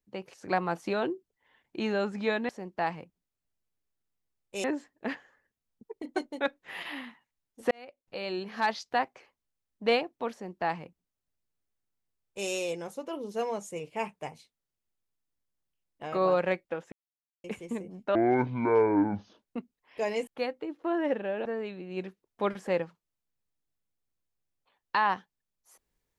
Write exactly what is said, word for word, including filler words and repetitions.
de exclamación y dos guiones porcentaje. Es sé el hashtag de porcentaje. Eh, nosotros usamos el hashtag. Correcto, sí. Sí, sí, sí. Con es... ¿Qué tipo de error de dividir por cero? A.